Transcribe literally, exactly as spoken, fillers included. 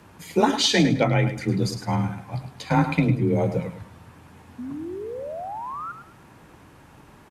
flashing dive through the sky, attacking the other.